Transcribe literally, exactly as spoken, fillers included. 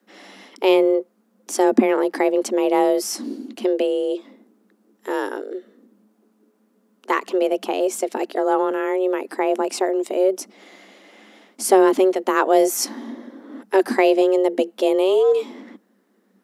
And so apparently craving tomatoes can be, um, that can be the case. If, like, you're low on iron, you might crave, like, certain foods. So I think that that was a craving in the beginning.